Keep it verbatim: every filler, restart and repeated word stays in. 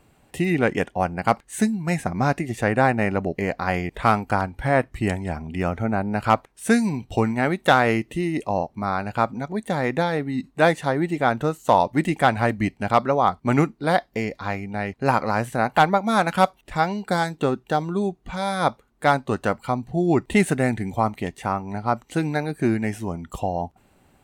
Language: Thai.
ที่ละเอียดอ่อนนะครับซึ่งไม่สามารถที่จะใช้ได้ในระบบ เอ ไอ ทางการแพทย์เพียงอย่างเดียวเท่านั้นนะครับซึ่งผลงานวิจัยที่ออกมานะครับนักวิจัยได้ได้ใช้วิธีการทดสอบวิธีการไฮบริดนะครับระหว่างมนุษย์และ เอ ไอ ในหลากหลายสถานการณ์มากๆนะครับทั้งการจดจำรูปภาพการตรวจจับคำพูดที่แสดงถึงความเกลียดชังนะครับซึ่งนั่นก็คือในส่วนของ